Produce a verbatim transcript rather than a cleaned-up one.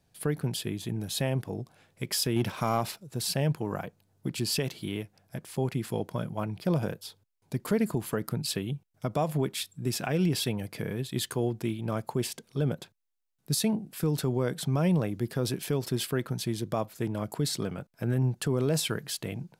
frequencies in the sample exceed half the sample rate, which is set here at forty-four point one kilohertz. The critical frequency above which this aliasing occurs is called the Nyquist limit. The sync filter works mainly because it filters frequencies above the Nyquist limit, and then to a lesser extent